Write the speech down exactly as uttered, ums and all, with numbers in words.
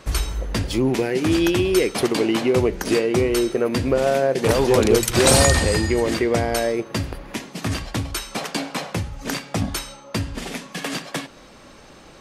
जू भाई एक्सपोर्ट बली गया, बच जाएगा एक नंबर। थैंक यू आंटी भाई।